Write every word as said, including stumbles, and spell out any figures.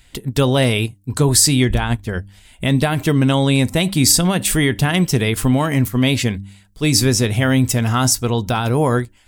delay, go see your doctor. And Doctor Manolian, thank you so much for your time today. For more information, please visit harrington hospital dot org.